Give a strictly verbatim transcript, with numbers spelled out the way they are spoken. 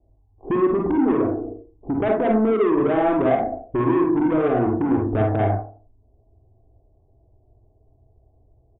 Kwetukumula kikata mmere eranda era ekulya wansi mu ttaka.